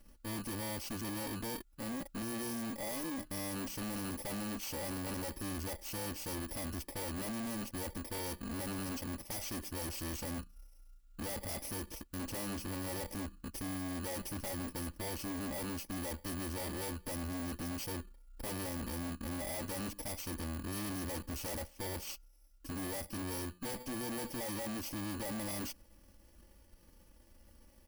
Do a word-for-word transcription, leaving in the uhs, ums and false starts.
Anything else is a little bit in it. Moving on, um, someone in the comments on one of our previous episodes said we can't just call it Remnants, we have to call it Remnants and Classics races, and yeah, Patrick, in terms of when we're looking to the two thousand twenty-four season, obviously that big result was Benjamin Beansford, probably in, in, in the Ardennes Classic, and really like the sort of force to be reckoned with. What does it look like? Obviously we've got Milan's